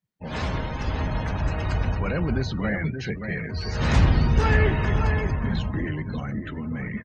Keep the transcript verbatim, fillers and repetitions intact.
Whatever this grand trick is, it's really going to amaze.